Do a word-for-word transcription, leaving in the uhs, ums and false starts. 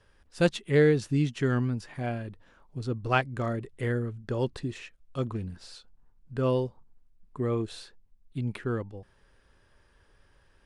Such air as these Germans had was a blackguard air of doltish ugliness, dull, gross, incurable.